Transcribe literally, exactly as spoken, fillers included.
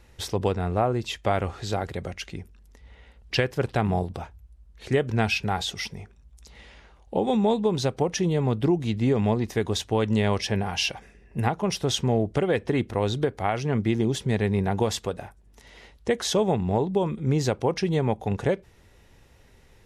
Slobodan Lalić, paroh zagrebački. Četvrta molba. Hljeb naš nasušni. Ovom molbom započinjemo drugi dio molitve Gospodnje Oče naša. Nakon što smo u prve tri prozbe pažnjom bili usmjereni na Gospoda. Tek s ovom molbom mi započinjemo konkretno